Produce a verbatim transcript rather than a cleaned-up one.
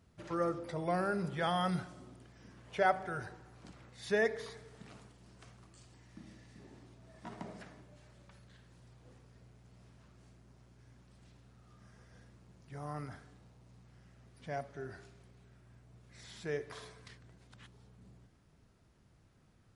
For to learn John chapter six. John chapter six.